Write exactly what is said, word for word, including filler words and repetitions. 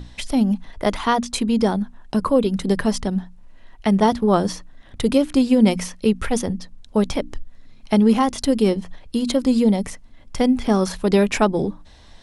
thing that had to be done according to the custom, and that was to give the eunuchs a present or tip, and we had to give each of the eunuchs ten taels for their trouble.